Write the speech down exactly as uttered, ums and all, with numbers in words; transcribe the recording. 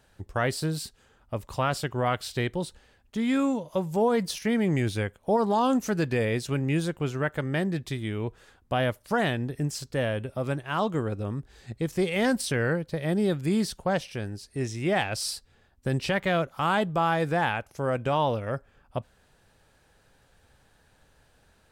prices of classic rock staples? Do you avoid streaming music or long for the days when music was recommended to you by a friend instead of an algorithm? If the answer to any of these questions is yes, then check out I'd Buy That for a Dollar,